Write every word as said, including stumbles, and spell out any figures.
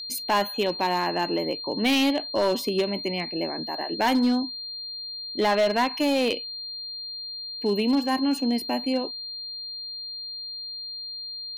espacio para darle de comer o si yo me tenía que levantar al baño. La verdad que pudimos darnos un espacio